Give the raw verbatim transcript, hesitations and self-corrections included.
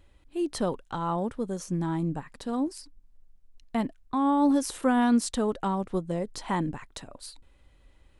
He toed out with his nine back toes, and all his friends toed out with their ten back toes.